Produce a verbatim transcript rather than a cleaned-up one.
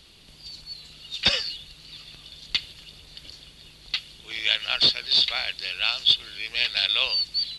We are not satisfied that Ram should remain alone.